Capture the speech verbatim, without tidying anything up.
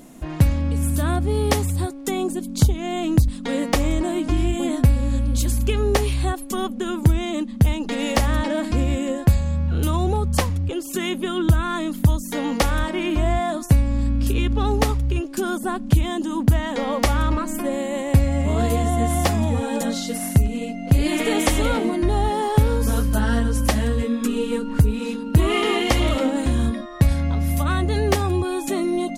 It's obvious how things have changed within a year. Just give me half of the rent and get out of here. No more talking, save your life for somebody else. Keep on walking, cause I can do better by myself. Boy, is there someone I should see? Is there someone else? My vitals telling me you're creeping. I'm finding numbers in your